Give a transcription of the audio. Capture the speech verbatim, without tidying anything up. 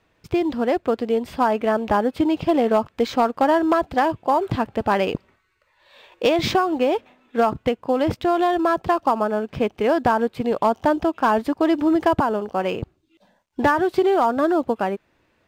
দিন ধরে প্রতিদিন ছয় গ্রাম দারুচিনি খেলে রক্তে শর্করার মাত্রা কম থাকতে পারে। এর সঙ্গে রক্তে কোলেস্টেরলের মাত্রা কমানোর ক্ষেত্রেও দারুচিনি অত্যন্ত কার্যকরী ভূমিকা পালন করে। দারুচিনির অন্যান্য উপকারিতা।